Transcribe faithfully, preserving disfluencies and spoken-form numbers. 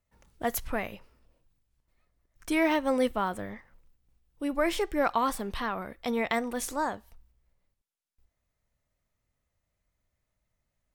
Let's pray. Dear Heavenly Father, we worship your awesome power and your endless love.